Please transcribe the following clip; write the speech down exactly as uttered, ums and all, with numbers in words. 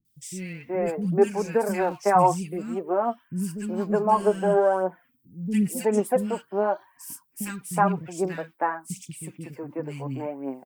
ще ме поддържа цялост и жива, за да мога да, да не се чувства само с един баща, всички се отидаха от нейния